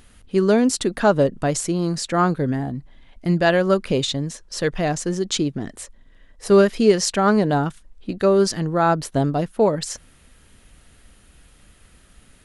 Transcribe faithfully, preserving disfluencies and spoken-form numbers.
He learns to covet by seeing stronger men in better locations surpass his achievements. So if he is strong enough, he goes and robs them by force.